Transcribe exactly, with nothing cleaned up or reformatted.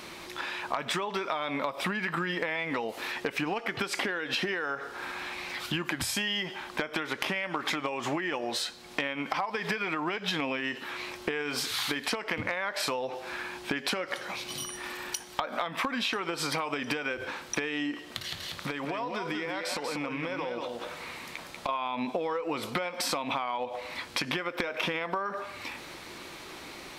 I drilled it on a three degree angle. If you look at this carriage here, you can see that there's a camber to those wheels. And how they did it originally is they took an axle, they took, I, I'm pretty sure this is how they did it. They, they, they welded, welded the, the axle, axle in the in middle, the middle. Um, or it was bent somehow to give it that camber.